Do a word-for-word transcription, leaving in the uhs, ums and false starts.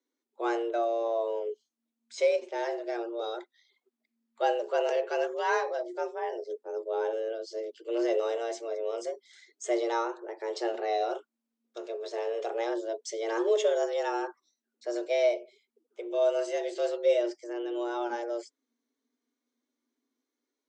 Cuando... Sí, la verdad es que era buen jugador. Cuando, cuando, cuando jugaba, cuando, cuando jugaba, no sé, cuando jugaban los equipos, no sé, noveno, décimo, décimo, once, se llenaba la cancha alrededor, porque pues eran en torneos, o sea, se llenaba mucho, ¿verdad? Se llenaba. O sea, eso que, tipo, no sé si has visto esos videos que están de moda ahora de los